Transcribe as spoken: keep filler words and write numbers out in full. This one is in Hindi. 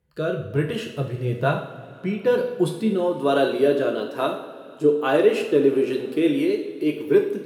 कर ब्रिटिश अभिनेता पीटर उस्टिनौव द्वारा लिया जाना था, जो आयरिश टेलीविज़न के लिए एक वृत्तचित्र